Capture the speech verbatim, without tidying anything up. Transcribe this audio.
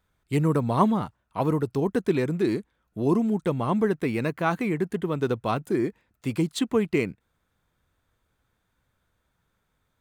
என்னோட மாமா அவரோட தோட்டத்தில இருந்து ஒரு மூட்ட மாம்பழத்த எனக்காக எடுத்துட்டு வந்தத பாத்து திகைச்சு போயிட்டேன்.